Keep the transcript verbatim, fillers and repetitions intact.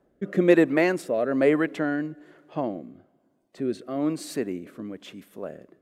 who committed manslaughter may return home to his own city from which he fled.